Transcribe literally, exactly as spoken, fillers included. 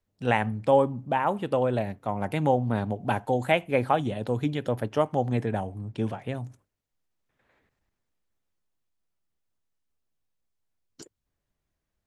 Làm tôi báo cho tôi là còn là cái môn mà một bà cô khác gây khó dễ tôi, khiến cho tôi phải drop môn ngay từ đầu, kiểu vậy không?